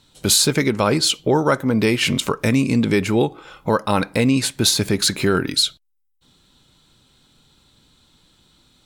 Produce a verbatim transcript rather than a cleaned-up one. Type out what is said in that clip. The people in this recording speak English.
specific advice or recommendations for any individual or on any specific securities.